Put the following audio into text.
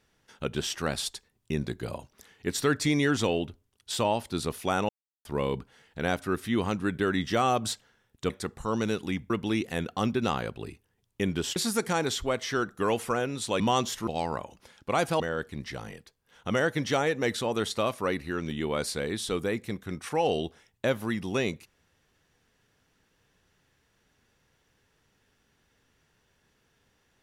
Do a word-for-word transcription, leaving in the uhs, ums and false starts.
a distressed indigo. It's thirteen years old, soft as a flannel bathrobe, and after a few hundred dirty jobs, took to permanently, bribly, and undeniably industry. This is the kind of sweatshirt girlfriends like Monster borrow, but I've held American Giant. American Giant makes all their stuff right here in the U S A, so they can control every link.